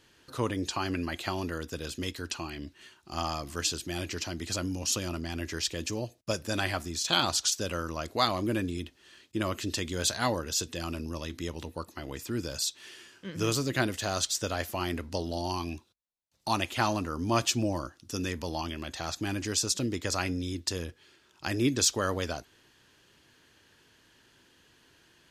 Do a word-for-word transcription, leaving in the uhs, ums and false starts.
coding time in my calendar that is maker time uh, versus manager time because I'm mostly on a manager schedule. But then I have these tasks that are like, wow, I'm going to need, you know, a contiguous hour to sit down and really be able to work my way through this. Mm-hmm. Those are the kind of tasks that I find belong on a calendar much more than they belong in my task manager system because I need to, I need to square away that.